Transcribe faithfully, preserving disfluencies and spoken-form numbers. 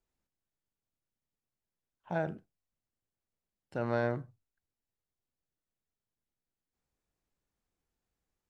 حلو. تمام.